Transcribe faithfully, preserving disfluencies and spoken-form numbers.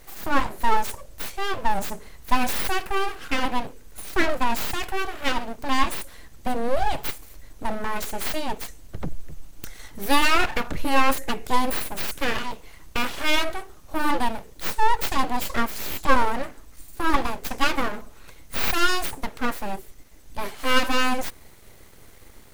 for those troubles, the sacred hiding, from the sacred hiding place beneath the mercy seat. There appears against the sky a hand holding two tables of stone folded together. Says the prophet, the heavens